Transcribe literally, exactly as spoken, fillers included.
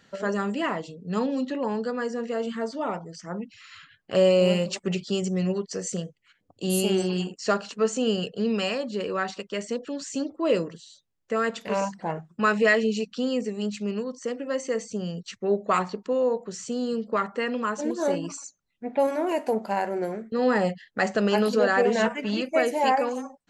fazer uma viagem. Não muito longa, mas uma viagem razoável, sabe? É, Uhum. tipo, de quinze minutos, assim. Sim. E só que, tipo assim, em média, eu acho que aqui é sempre uns cinco euros. Então é tipo, Ah, tá. uma viagem de quinze vinte minutos sempre vai ser assim, tipo, ou quatro e pouco, cinco, até no máximo Não. seis. Então não é tão caro, não. Não é? Mas também nos Aqui não tem horários de nada de pico, aí dez ficam reais.